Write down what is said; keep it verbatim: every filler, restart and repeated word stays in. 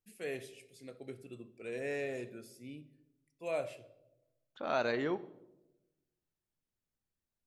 de festa, tipo assim, na cobertura do prédio, assim. O que tu acha? Cara, eu